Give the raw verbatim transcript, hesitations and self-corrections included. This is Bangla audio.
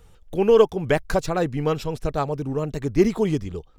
কোনওরকম ব্যাখ্যা ছাড়াই বিমান সংস্থাটা আমাদের উড়ানটাকে দেরি করিয়ে দিল।